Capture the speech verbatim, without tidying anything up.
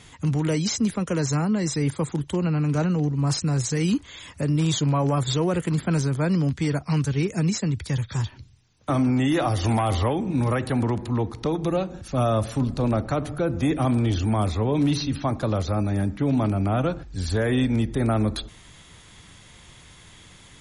Mbola isy ny fankalazana izay fafolo taona nananganana olo-masina zay ny zoma ho avy zao araka ny fanazavany Mompera André anisan'ny mpikarakara. Amin'ny azoma zao no raika amby roapolo oktobra fa folo taona katroka dia amin'ny zoma zao misy fankalazana ihany koa mananara zay ny tenanao